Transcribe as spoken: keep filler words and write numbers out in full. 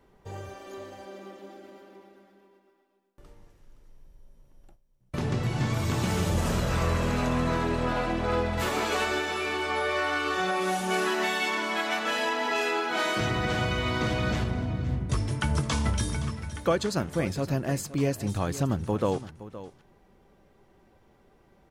各位早晨，歡迎收聽 S B S 電台新聞報導。